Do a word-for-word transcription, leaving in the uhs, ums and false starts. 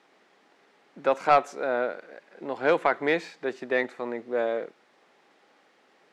dat gaat uh, nog heel vaak mis. Dat je denkt van ik, uh,